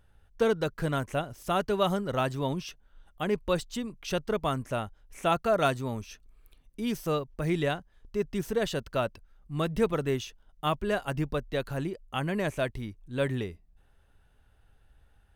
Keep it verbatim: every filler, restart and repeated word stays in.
तर दख्खनाचा सातवाहन राजवंश आणि पश्चिम क्षत्रपांचा साका राजवंश इ.स. पहिल्या ते तिसऱ्या शतकात मध्य प्रदेश आपल्या अधिपत्याखाली आणण्यासाठी लढले.